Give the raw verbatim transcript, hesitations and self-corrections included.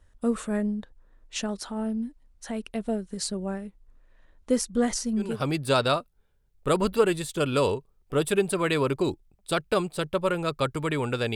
O friend, shall time take ever this away? This blessing. హమీద్జాదా ప్రభుత్వ రిజిస్టర్లో ప్రచురించబడే వరకు చట్టం చట్టపరంగా కట్టుబడి ఉండదని